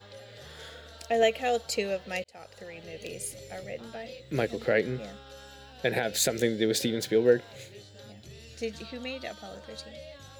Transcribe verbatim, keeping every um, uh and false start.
I like how two of my top three movies are written by Michael Crichton. Yeah. And have something to do with Steven Spielberg. Yeah. Did who made Apollo thirteen?